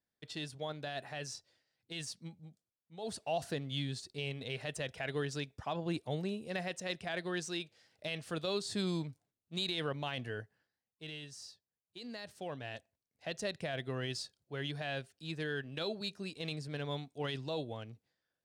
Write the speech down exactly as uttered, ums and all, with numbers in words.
which is one that has is m- most often used in a head-to-head categories league, probably only in a head-to-head categories league. And for those who need a reminder, it is in that format, head-to-head categories, where you have either no weekly innings minimum or a low one.